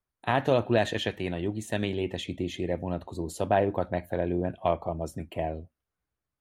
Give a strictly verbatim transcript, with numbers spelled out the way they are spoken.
Átalakulás esetén a jogi személy létesítésére vonatkozó szabályokat megfelelően alkalmazni kell.